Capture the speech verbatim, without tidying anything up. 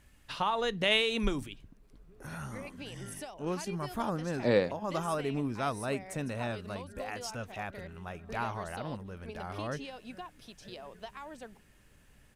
Holiday movie. So, well, see, my problem is yeah. all the holiday movies I like tend to have like bad stuff happening, like Die Hard. I don't want to live in Die Hard. You got P T O. The hours are